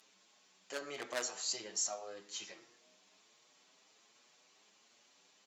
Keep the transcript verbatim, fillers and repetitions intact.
Tell me the price of Sweet and Sour Chicken.